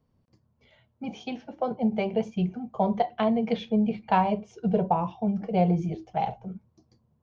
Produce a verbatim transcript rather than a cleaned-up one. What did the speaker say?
Mit Hilfe von integer Siedlung konnte eine Geschwindigkeitsüberwachung realisiert werden.